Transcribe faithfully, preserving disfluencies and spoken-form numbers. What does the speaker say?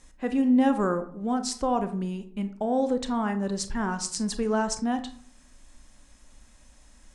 Have you never once thought of me in all the time that has passed since we last met?"